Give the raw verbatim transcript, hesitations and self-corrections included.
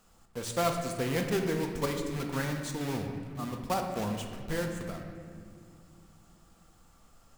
As fast as they entered, they were placed in the grand saloon, on the platforms prepared for them.